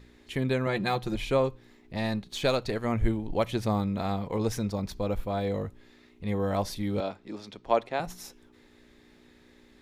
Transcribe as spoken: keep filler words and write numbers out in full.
tuned in right now to the show. And shout out to everyone who watches on uh, or listens on Spotify or anywhere else you uh, you listen to podcasts.